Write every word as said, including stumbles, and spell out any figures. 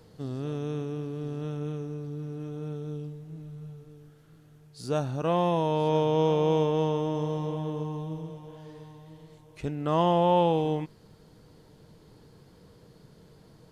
زهرا که نام